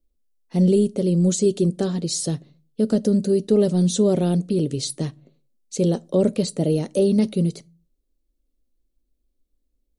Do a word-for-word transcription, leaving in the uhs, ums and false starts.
Hän liiteli musiikin tahdissa, joka tuntui tulevan suoraan pilvistä, sillä orkesteria ei näkynyt.